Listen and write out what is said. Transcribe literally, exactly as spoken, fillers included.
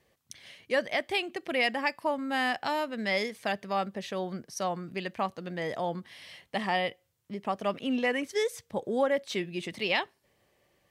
Jag, jag tänkte på det, det här kom över mig för att det var en person som ville prata med mig om det här vi pratade om inledningsvis på året tjugo tjugotre.